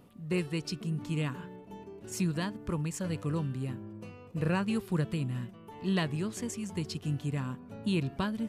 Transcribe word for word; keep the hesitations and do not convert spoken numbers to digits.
Desde Chiquinquirá, ciudad promesa de Colombia, Radio Furatena, la diócesis de Chiquinquirá y el Padre